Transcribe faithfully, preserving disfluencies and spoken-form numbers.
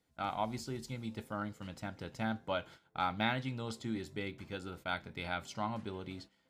Uh, obviously, it's going to be differing from attempt to attempt, but uh, managing those two is big because of the fact that they have strong abilities.